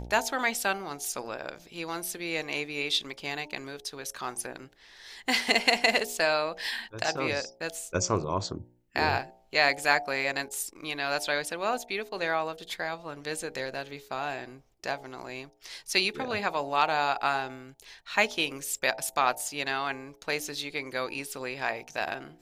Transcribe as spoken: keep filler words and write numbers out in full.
That's where my son wants to live. He wants to be an aviation mechanic and move to Wisconsin. So That that'd be a sounds that's that sounds awesome. Yeah. yeah, yeah, exactly. And it's, you know, that's why I said, well, it's beautiful there. I'll love to travel and visit there. That'd be fun. Definitely. So you Yeah. probably have a lot of um hiking sp spots, you know, and places you can go easily hike then.